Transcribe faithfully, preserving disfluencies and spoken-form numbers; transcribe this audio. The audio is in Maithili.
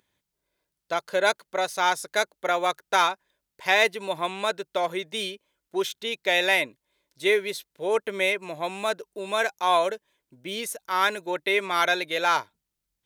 तखरक प्रशासकक प्रवक्ता फैज मोहम्मद तौहीदी पुष्टि कयलनि, जे विस्फोटमे मोहम्मद उमर आओर बीस आन गोटे मारल गेलाह।